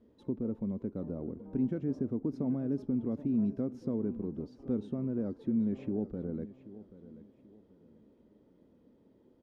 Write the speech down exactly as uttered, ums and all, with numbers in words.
descoperă Fonoteca de Aur. Prin ceea ce este făcut sau mai ales pentru a fi imitat sau reprodus, persoanele, acțiunile și operele